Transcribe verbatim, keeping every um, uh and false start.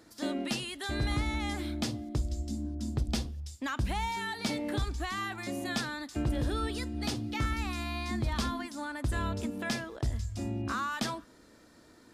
to be the man, not pale in comparison to who you think I am. You always wanna talk it through.